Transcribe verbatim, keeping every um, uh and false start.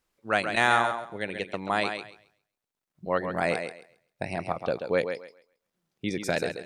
right, right now, now, we're going to get the mic. Morgan Wright. The hand popped up quick. He's excited.